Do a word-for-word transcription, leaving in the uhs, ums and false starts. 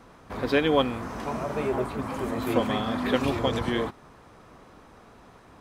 Has anyone, from a criminal point of view,